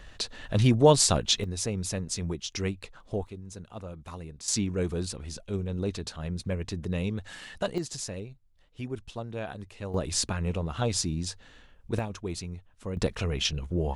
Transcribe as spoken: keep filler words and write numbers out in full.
and he was such in the same sense in which Drake, Hawkins, and other valiant sea rovers of his own and later times merited the name. That is to say, he would plunder and kill a Spaniard on the high seas without waiting for a declaration of war.